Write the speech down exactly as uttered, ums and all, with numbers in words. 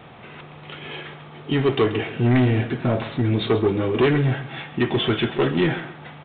И в итоге, имея пятнадцать минут свободного времени и кусочек фольги,